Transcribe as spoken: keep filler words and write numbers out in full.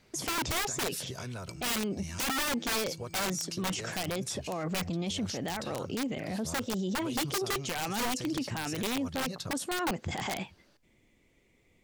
It's fantastic. And I didn't get as much credit or recognition for that role either. I was like, yeah, he can do drama, he can do comedy. Like, what's wrong with that?